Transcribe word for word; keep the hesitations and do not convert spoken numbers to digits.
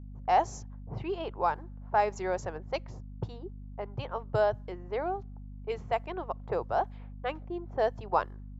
S three eight one five zero seven six P, and date of birth is zero is second of October nineteen thirty-one.